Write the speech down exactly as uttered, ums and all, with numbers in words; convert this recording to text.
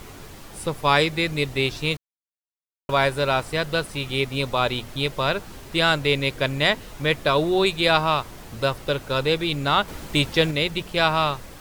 सफाई दे निर्देशें च सुपरवाइज़र आसेआ दस्सी गेदियें बरीकियें पर ध्यान देने कन्नै में टऊ होई गेआ हा। दफतर कदें बी इन्ना टिचन नेईं दिक्खेआ हा!